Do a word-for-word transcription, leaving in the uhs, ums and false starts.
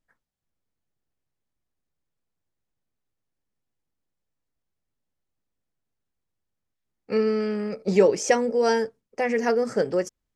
嗯，有相关，但是它跟很多。